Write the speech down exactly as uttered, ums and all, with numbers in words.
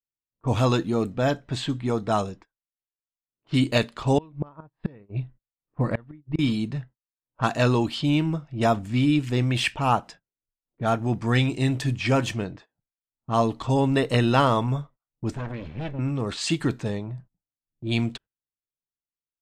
Kohelet Yod Bet, Pasuk Yod Dalet. Ki et kol ma'aseh, for every deed, ha'Elohim yavi ve'mishpat, God will bring into judgment. Al kol ne'elam, with every hidden or secret thing, im